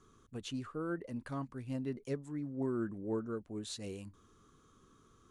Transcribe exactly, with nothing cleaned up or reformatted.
but she heard and comprehended every word Wardrop was saying.